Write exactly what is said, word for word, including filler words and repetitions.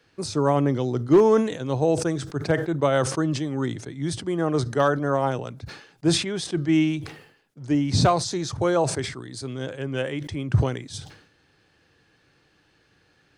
surrounding a lagoon, and the whole thing's protected by a fringing reef. It used to be known as Gardner Island. This used to be the South Seas whale fisheries in the, in the eighteen twenties.